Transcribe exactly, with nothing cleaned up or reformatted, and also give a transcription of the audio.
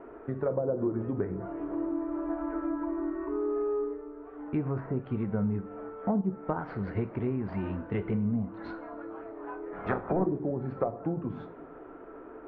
e trabalhadores do bem. E você, querido amigo, onde passa os recreios e entretenimentos? De acordo com os estatutos